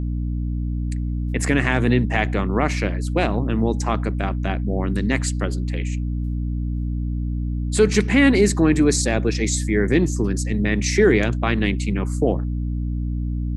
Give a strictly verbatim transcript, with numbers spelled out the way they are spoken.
It's going to have an impact on Russia as well, and we'll talk about that more in the next presentation. So Japan is going to establish a sphere of influence in Manchuria by nineteen oh four.